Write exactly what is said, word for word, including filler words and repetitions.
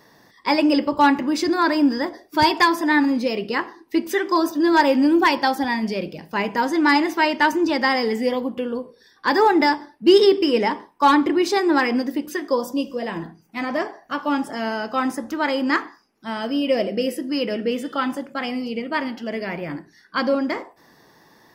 അല്ലെങ്കിൽ ഇപ്പോൾ കോൺട്രിബ്യൂഷൻ എന്ന് പറയുന്നത് ഫൈവ് തൗസൻഡ് ആണെന്ന് വിചാരിക്കുക, ഫിക്സഡ് കോസ്റ്റ് എന്ന് പറയുന്നതും ഫൈവ് തൗസൻഡ് ആണെന്ന് വിചാരിക്കുക. Five thousand minus five thousand ചെയ്താലല്ലേ zero കിട്ടുള്ളൂ. അതുകൊണ്ട് ബി ഇ പിയില് കോൺട്രിബ്യൂഷൻ എന്ന് പറയുന്നത് ഫിക്സഡ് കോസ്റ്റിന് ഈക്വൽ ആണ്. ഞാനത് ആ കോൺസെപ്റ്റ് പറയുന്ന വീഡിയോയിൽ ബേസിക് വീഡിയോയിൽ ബേസിക് കോൺസെപ്റ്റ് പറയുന്ന വീഡിയോയിൽ പറഞ്ഞിട്ടുള്ള ഒരു കാര്യമാണ്. അതുകൊണ്ട്